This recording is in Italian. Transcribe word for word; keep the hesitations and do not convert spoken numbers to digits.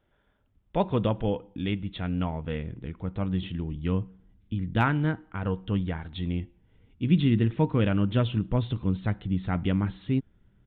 Poco dopo le diciannove del quattordici luglio, il Dan ha rotto gli argini. I vigili del fuoco erano già sul posto con sacchi di sabbia, ma, sen-